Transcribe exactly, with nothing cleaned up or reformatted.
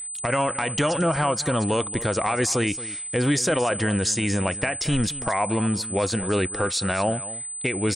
I don't I don't know how it's going to look, because obviously, as we said a lot during the season, like that team's problems wasn't really personnel. It was